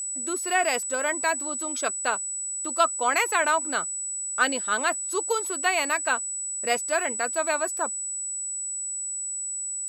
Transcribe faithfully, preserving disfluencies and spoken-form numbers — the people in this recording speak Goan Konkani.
दुसऱ्या रॅस्टोरंटांत वचूंक शकता, तुका कोणेंच आडावंक ना. आनी हांगां चुकून सुद्दा येनाका. रेस्टॉरंटाचो वेवस्थाप